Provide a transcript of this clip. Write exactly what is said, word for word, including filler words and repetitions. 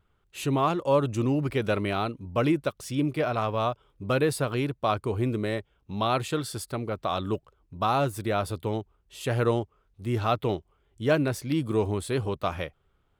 شمال اور جنوب کے درمیان بڑی تقسیم کے علاوہ برصغیر پاک و ہند میں مارشل سسٹم کا تعلق بعض ریاستوں، شہروں، دیہاتوں یا نسلی گروہوں سے ہوتا ہے۔